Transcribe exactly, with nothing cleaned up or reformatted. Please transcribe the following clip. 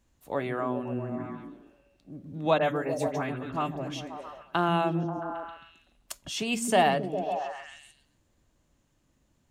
for your own, whatever it is you're trying to accomplish. Um, she said,